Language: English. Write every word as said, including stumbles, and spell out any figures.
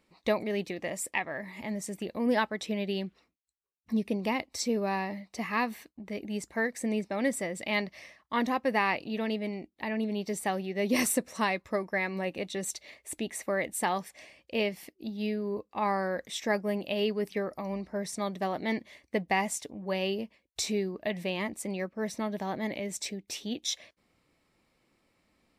don't really do this ever. And this is the only opportunity you can get to uh, to have the, these perks and these bonuses. And on top of that, you don't even, I don't even need to sell you the Yes Supply program. Like, it just speaks for itself. If you are struggling, A, with your own personal development, the best way to advance in your personal development is to teach.